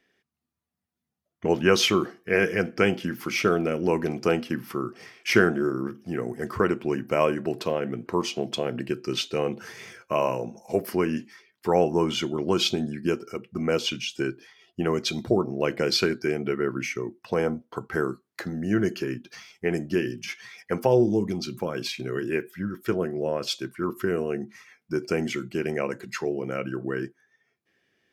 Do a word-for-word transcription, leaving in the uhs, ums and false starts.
Well, yes, sir. And, and thank you for sharing that, Logan. Thank you for sharing your, you know, incredibly valuable time and personal time to get this done. Um, hopefully, for all those that were listening, you get the message that, you know, it's important. Like I say at the end of every show, plan, prepare, communicate, and engage. And follow Logan's advice. You know, if you're feeling lost, if you're feeling that things are getting out of control and out of your way,